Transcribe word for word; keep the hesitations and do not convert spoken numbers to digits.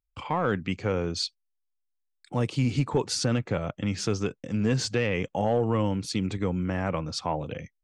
hard because like he, he quotes Seneca and he says that in this day, all Rome seemed to go mad on this holiday.